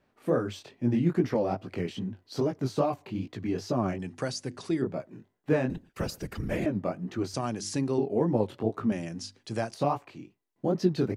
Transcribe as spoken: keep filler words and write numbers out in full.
First, in the uControl application, select the soft key to be assigned and press the Clear button. Then, press the Command button to assign a single or multiple commands to that soft key. Once into the